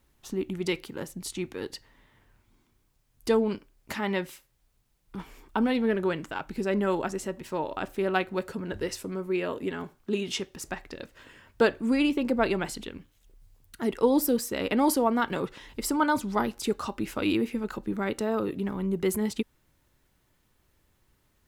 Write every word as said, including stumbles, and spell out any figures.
absolutely ridiculous and stupid. Don't kind of... I'm not even going to go into that because I know, as I said before, I feel like we're coming at this from a real, you know, leadership perspective. But really think about your messaging. I'd also say, and also on that note, if someone else writes your copy for you, if you have a copywriter or, you know, in your business, you